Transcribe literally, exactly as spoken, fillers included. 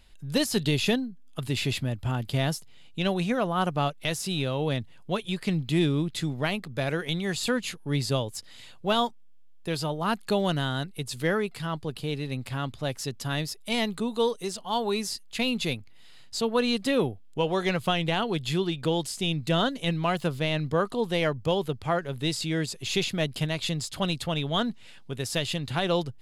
This edition of the SHSMD podcast, you know, we hear a lot about S E O and what you can do to rank better in your search results. Well, there's a lot going on. It's very complicated and complex at times, and Google is always changing. So what do you do? Well, we're going to find out with Julie Goldstein-Dunn and Martha Van Berkel. They are both a part of this year's SHSMD Connections twenty twenty-one with a session titled